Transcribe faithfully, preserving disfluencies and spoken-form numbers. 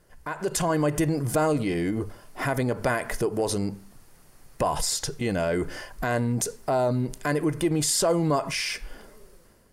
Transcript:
At the time, I didn't value having a back that wasn't bust, you know, and um, and it would give me so much